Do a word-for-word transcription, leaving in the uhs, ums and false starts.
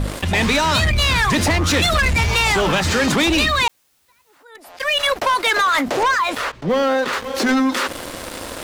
And beyond. You knew. Detention. You were the new. Sylvester and Tweety. That includes three new Pokemon plus. One, two.